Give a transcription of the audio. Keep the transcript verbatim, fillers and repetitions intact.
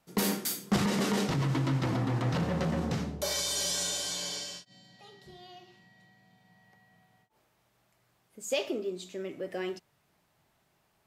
Thank you. The second instrument we're going to